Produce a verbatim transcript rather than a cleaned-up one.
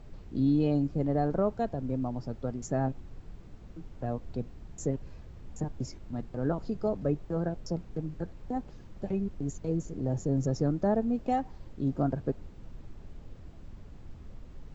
Y en General Roca también vamos a actualizar que se servicio meteorológico, veintidós grados de temperatura, treinta y seis la sensación térmica. Y con respecto